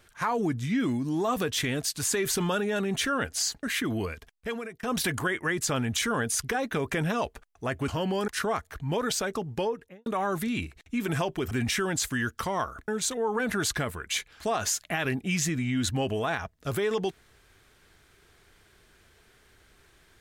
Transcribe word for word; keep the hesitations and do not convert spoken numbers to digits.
How would you love a chance to save some money on insurance? Of course you would. And when it comes to great rates on insurance, Geico can help. Like with homeowner, truck, motorcycle, boat, and R V. Even help with insurance for your car or renter's coverage. Plus, add an easy-to-use mobile app available.